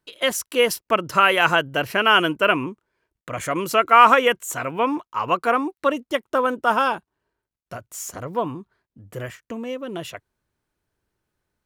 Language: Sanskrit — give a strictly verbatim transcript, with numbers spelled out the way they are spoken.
एस् के स्पर्धायाः दर्शनानन्तरं प्रशंसकाः यत् सर्वम् अवकरं परित्यक्तवन्तः तत्सर्वं द्रष्टुमेव न शक्यम्।